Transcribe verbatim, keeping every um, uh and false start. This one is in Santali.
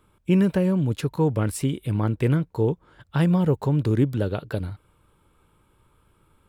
ᱤᱱᱟᱹ ᱛᱟᱭᱚᱢ ᱢᱩᱪᱩᱠᱩ, ᱵᱟᱹᱲᱥᱤ ᱮᱢᱟᱱ ᱛᱮᱱᱟᱜ ᱠᱚ ᱟᱭᱢᱟ ᱨᱚᱠᱚᱢ ᱫᱩᱨᱤᱵ ᱞᱟᱜᱟᱜ ᱠᱟᱱᱟ ᱾